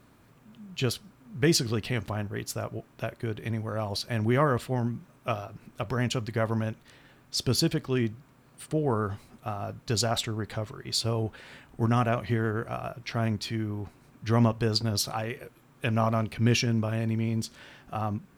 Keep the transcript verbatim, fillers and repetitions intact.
just basically can't find rates that that good anywhere else. And we are a form, uh, a branch of the government specifically for uh, disaster recovery. So we're not out here uh, trying to drum up business. I am not on commission by any means, um,